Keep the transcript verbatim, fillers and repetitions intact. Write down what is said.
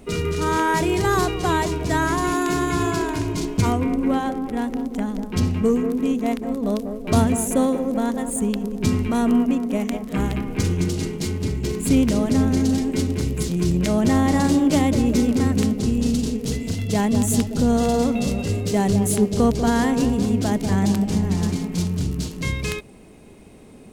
Hari lapata awak rata bumi hello baso basi mami ke hati sinona sinona rangga di mangki dan suko dan suko pai batang